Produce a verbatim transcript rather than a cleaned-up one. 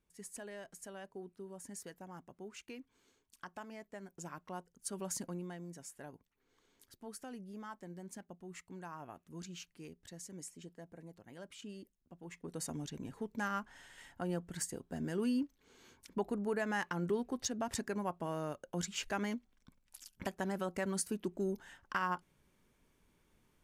Z celé, z celé koutu vlastně světa má papoušky a tam je ten základ, co vlastně oni mají mít za stravu. Spousta lidí má tendence papouškům dávat voříšky, protože si myslí, že to je pro ně to nejlepší. Papoušku je to samozřejmě chutná, oni ho prostě úplně milují. Pokud budeme andulku třeba překrmovat oříškami, tak tam je velké množství tuků a